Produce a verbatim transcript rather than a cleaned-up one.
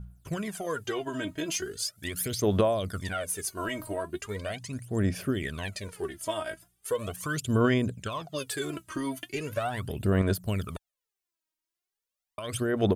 twenty-four Doberman Pinschers, the official dog of the United States Marine Corps between nineteen forty-three and nineteen forty-five, from the first Marine dog platoon, proved invaluable during this point of the battle. Dogs were able to